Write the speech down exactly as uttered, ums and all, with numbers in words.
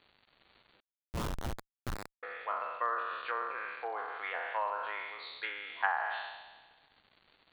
First Georgian poetry anthology was being hatched.